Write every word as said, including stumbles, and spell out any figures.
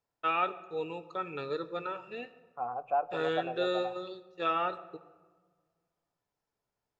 चार कोनों का नगर बना है हाँ हाँ, चार कोनों का एंड नगर बना है। चार